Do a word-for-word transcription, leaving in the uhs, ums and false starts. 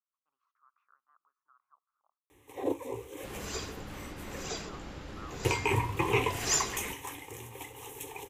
any structure, and that was not helpful.